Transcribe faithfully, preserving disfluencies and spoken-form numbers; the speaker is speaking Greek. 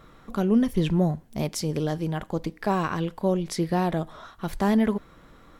προκαλούν εθισμό, έτσι, δηλαδή ναρκωτικά, αλκοόλ, τσιγάρο, αυτά ενεργοποιούν